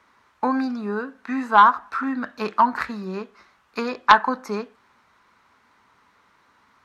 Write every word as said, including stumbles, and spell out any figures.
Au milieu, buvard, plume et encrier, et, à côté